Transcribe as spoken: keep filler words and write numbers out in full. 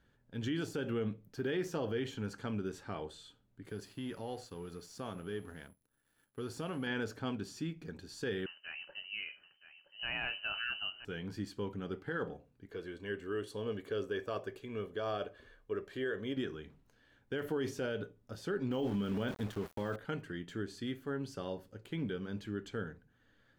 And Jesus said to him, "Today salvation has come to this house, because he also is a son of Abraham. For the Son of Man has come to seek and to save things." He spoke another parable, because he was near Jerusalem, and because they thought the kingdom of God would appear immediately. Therefore he said, "A certain nobleman went into a far country to receive for himself a kingdom and to return.